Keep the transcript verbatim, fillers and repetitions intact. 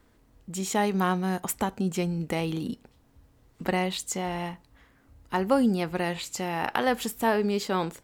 Dzisiaj mamy ostatni dzień daily. Wreszcie, albo i nie wreszcie, ale przez cały miesiąc